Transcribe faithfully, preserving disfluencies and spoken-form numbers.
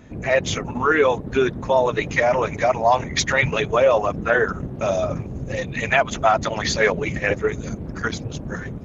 had some real good quality cattle and got along extremely well up there. Uh, and, and that was about the only sale we had during the Christmas break.